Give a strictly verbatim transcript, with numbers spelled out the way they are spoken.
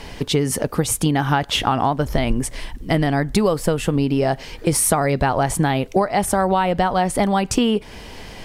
which is a Christina Hutch on all the things. And then our duo social media is Sorry About Last Night, or S R Y About Last N Y T.